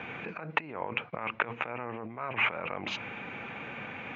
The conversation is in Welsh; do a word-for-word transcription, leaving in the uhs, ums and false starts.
a diod ar gyfer yr ymarfer amser.